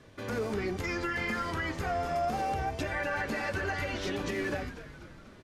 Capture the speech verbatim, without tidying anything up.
Booming Israel resort, turn our desolation to the